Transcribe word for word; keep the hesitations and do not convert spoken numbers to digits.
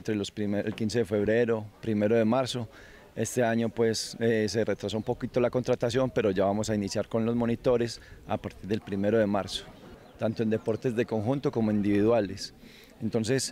Entre los primer, el quince de febrero, primero de marzo, este año pues eh, se retrasó un poquito la contratación, pero ya vamos a iniciar con los monitores a partir del primero de marzo, tanto en deportes de conjunto como individuales. Entonces